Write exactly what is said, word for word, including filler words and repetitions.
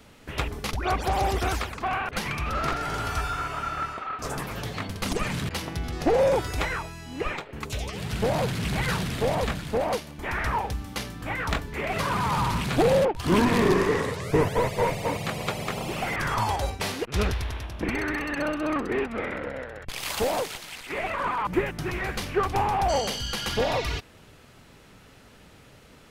The boulder's back! The spirit of the river! Get the extra ball!